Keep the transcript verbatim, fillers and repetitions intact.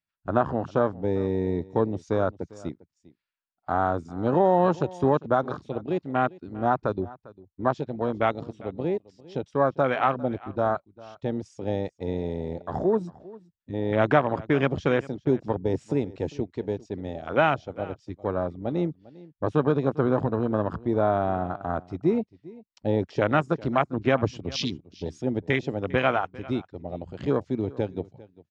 אנחנו עכשיו בכל נושא התקציב. אז מראש התשואות באג"ח ארצות הברית מעט עדו. מה שאתם רואים באג"ח ארצות הברית, שהתשואה עלתה ל-ארבע נקודה שתים עשרה אחוז. אגב, המכפיל רווח של ה-אס אנד פי הוא כבר ב-עשרים, כי השוק בעצם עלה, שבר אצלי כל הזמנים. בארצות הברית, אגב, תמיד אנחנו מדברים על המכפיל העתידי, כשהנסד"ק כמעט נוגע ב-שלושים, ב-עשרים ותשע מדבר על העתידי, כלומר הנוכחי הוא אפילו יותר גבוה.